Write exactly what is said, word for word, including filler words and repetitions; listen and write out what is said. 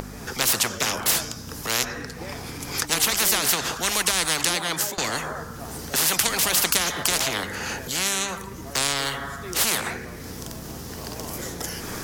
message about, right? Now check this out. So one more diagram, diagram four. This is important for us to get, get here. You are here.